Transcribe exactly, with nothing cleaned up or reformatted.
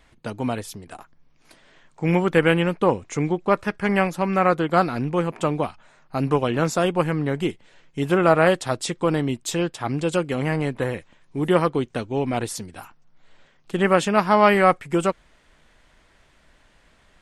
있다고 말했습니다. 국무부 대변인은 또 중국과 태평양 섬나라들 간 안보협정과 안보 관련 사이버 협력이 이들 나라의 자치권에 미칠 잠재적 영향에 대해 우려하고 있다고 말했습니다. 키리바시는 하와이와 비교적